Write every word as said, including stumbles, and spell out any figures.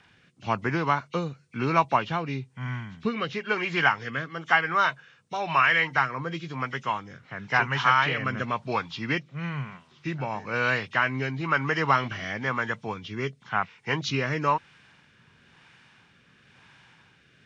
ผ่อนไปด้วยวะเออหรือเราปล่อยเช่าดีเพิ่งมาคิดเรื่องนี้ทีหลังเห็นไหมมันกลายเป็นว่าเป้าหมายอะไรต่างๆเราไม่ได้คิดถึงมันไปก่อนเนี่ยแผนการไม่ชัดเจนมันจะมาป่วนชีวิตพี่บอกเลยการเงินที่มันไม่ได้วางแผนเนี่ยมันจะป่วนชีวิตครับเห็นเชียร์ให้น้อง